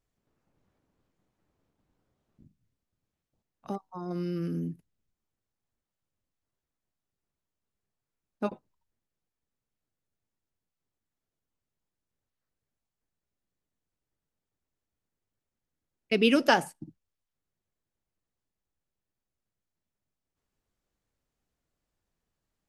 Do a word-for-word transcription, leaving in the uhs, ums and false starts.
Um, no, ¿de virutas?